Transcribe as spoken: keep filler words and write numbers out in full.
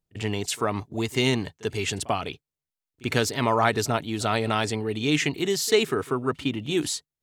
originates from within the patient's body. Because M R I does not use ionizing radiation, it is safer for repeated use.